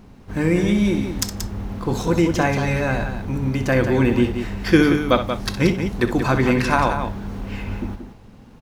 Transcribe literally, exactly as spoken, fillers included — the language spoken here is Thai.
เฮ้ยกูโคตรดีใจเลยอ่ะมึงดีใจกับกูหน่อยดิคือแบบเฮ้ยเดี๋ยวกูพาไปเลี้ยงข้าว